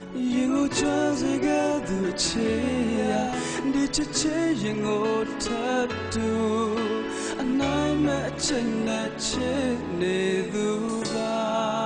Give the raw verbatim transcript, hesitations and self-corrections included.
You chose a girl to cheer, did you change or tattoo? And I'm a chin, a chin,